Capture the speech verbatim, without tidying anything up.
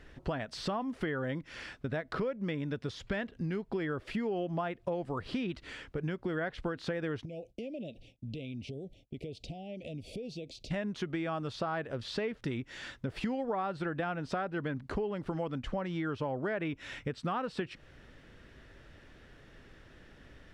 plant. Some fearing that that could mean that the spent nuclear fuel might overheat, but nuclear experts say there is no imminent danger because time and physics tend to be on the side of safety. The fuel rods that are down inside there have been cooling for more than twenty years already. It's not a situation